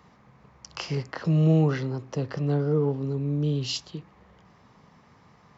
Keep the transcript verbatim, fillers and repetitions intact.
как можно так на ровном месте